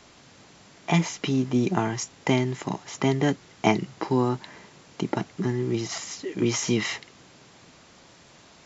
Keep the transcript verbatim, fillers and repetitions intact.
S P D R stands for Standard and Poor's Department receive